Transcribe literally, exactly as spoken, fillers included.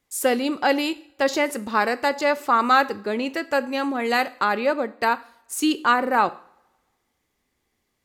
सलीम अली तशेंच भारताचे फामाद गणिततज्ञ म्हणल्यार आर्यभट्टा, सी आर राव.